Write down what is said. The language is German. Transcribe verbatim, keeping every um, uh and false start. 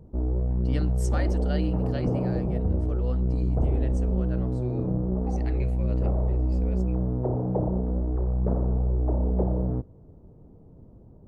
Die haben zwei zu drei gegen die Kreisliga-Agenten verloren, die, die wir letzte Woche dann noch so ein bisschen angefeuert haben, mäßig, so weißt du.